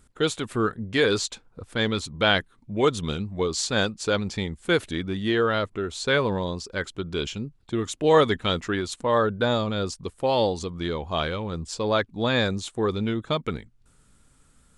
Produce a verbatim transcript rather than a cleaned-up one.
Christopher Gist, a famous backwoodsman, was sent seventeen fifty, the year after Céloron's expedition, to explore the country as far down as the falls of the Ohio and select lands for the new company.